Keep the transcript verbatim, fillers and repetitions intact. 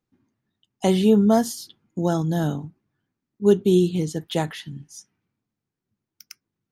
As you must well know, would be his objections.